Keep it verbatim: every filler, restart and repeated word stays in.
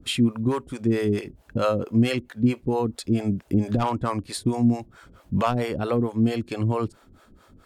she would go to the uh, milk depot in, in downtown Kisumu, buy a lot of milk and whole